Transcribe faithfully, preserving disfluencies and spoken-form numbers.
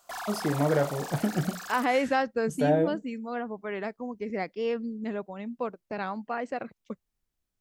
Un sismógrafo. Ajá, exacto, sismo, ¿Sabes? sismógrafo, pero era como que, ¿será que me lo ponen por trampa esa respuesta?